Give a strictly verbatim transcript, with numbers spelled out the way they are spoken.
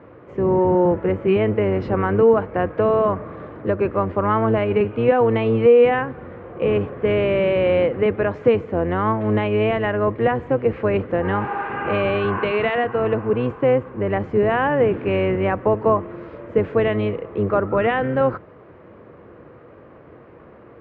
su presidente de Yamandú, hasta todo lo que conformamos la directiva, una idea este, de proceso, ¿no? Una idea a largo plazo que fue esto, ¿no? Eh, integrar a todos los gurises de la ciudad, de que de a poco se fueran ir incorporando.